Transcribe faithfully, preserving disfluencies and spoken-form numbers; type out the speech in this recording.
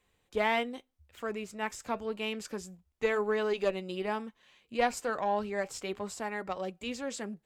again for these next couple of games because they're really going to need them. Yes, they're all here at Staples Center, but like these are some